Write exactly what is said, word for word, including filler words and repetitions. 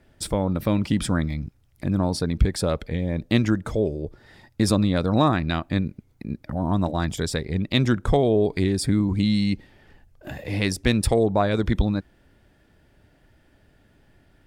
his phone. The phone keeps ringing. And then all of a sudden he picks up, and Indrid Cold is on the other line. Now, and or on the line, should I say. And Indrid Cold is who he has been told by other people in the